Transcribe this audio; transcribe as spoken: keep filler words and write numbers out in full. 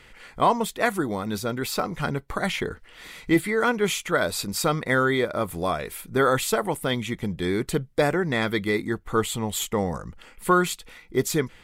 Almost everyone is under some kind of pressure. If you're under stress in some area of life, there are several things you can do to better navigate your personal storm. First, it's important